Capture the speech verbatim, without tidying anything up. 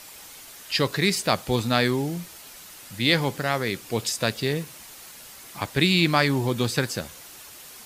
čo Krista poznajú v jeho pravej podstate a prijímajú ho do srdca.